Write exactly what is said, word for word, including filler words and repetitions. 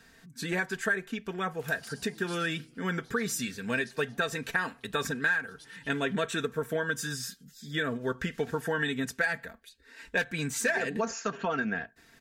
So you have to try to keep a level head, particularly in the preseason when it like doesn't count, it doesn't matter, and like much of the performances, you know, were people performing against backups. That being said, yeah, what's the fun in that?